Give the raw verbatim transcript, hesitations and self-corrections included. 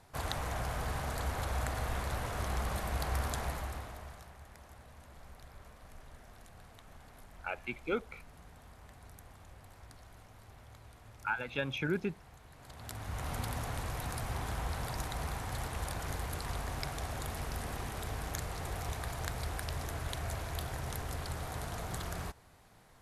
على تيك توك علشان شروط